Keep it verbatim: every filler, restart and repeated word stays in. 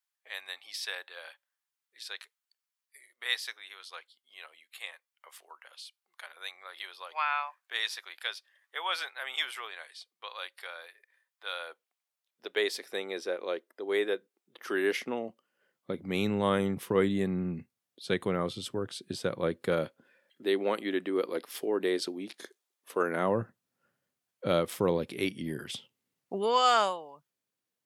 And then he said, uh, he's like, basically he was like, you know, you can't afford us, kind of thing. Like he was like, wow, basically, because it wasn't. I mean, he was really nice, but like uh, the the basic thing is that like the way that the traditional like mainline Freudian psychoanalysis works is that like uh, they want you to do it like four days a week for an hour, uh, for like eight years. Whoa.